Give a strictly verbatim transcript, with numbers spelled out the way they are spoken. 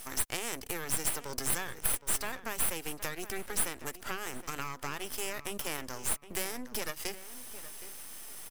offers and irresistible desserts. Start by saving thirty-three percent with Prime on all body care and candles. Then get a fifty